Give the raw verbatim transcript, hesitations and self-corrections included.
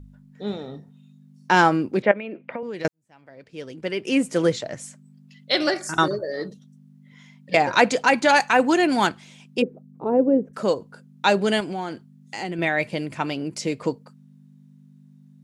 Mm. Um, which I mean probably doesn't sound very appealing, but it is delicious. It looks um, good. Yeah, I do, I do, I wouldn't want, if I was cook, I wouldn't want an American coming to cook